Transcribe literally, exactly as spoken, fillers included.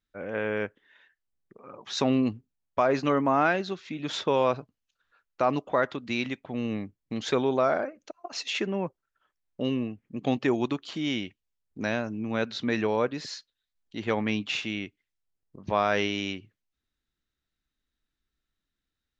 É, são pais normais, o filho só tá no quarto dele com um celular e tá assistindo um, um conteúdo que, né, não é dos melhores, que realmente vai